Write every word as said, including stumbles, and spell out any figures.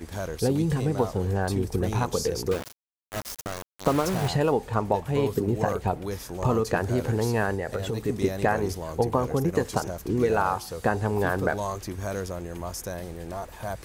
และยิ่งทำให้บทสนทนามีคุณภาพกว่าเดิมด้วยต่อมาก็คือใช้ระบบไทม์บล็อกให้เป็นนิสัยครับเพราะโดยการที่พนักงานเนี่ยประชุมติดๆกันองค์กรควรที่จะจัดเวลาการทำงานแบบ